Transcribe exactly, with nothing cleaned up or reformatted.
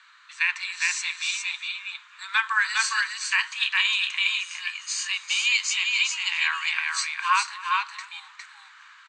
That is c'est me. Remember, remember ninety days. C'est me. C'est me. Area. Not not to